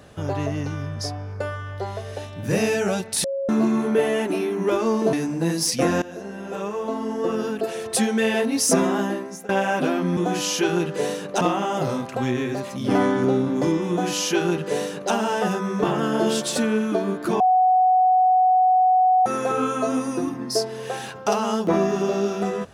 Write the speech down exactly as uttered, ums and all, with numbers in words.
is. There are too many roads in this yellow wood, too many signs that a moose should part with you. Should I am much too cold. I would